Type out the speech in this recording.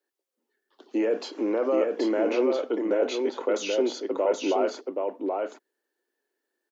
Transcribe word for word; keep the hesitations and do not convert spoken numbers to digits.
He had never he had imagined, never imagined questions, questions about life, about life.